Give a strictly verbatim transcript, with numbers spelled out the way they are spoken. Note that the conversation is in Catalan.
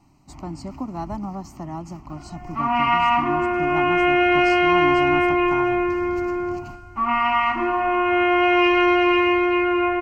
La suspensió acordada no abastarà els acords aprovatoris de nous programes d'actuació en la zona afectada.